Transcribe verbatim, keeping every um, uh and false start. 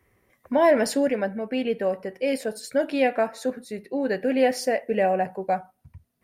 Maailma suurimad mobiilitootjad eesotsas Nokiaga suhtusid uude tulijasse üleolekuga.